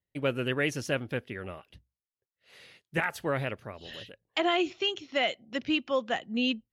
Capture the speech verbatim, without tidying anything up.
whether they raise the seven fifty or not. That's where I had a problem with it. And I think that the people that need